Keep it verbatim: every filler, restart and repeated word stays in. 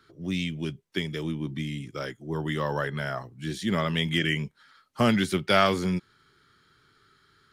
we would think that we would be like where we are right now. Just, you know what I mean? Getting hundreds of thousands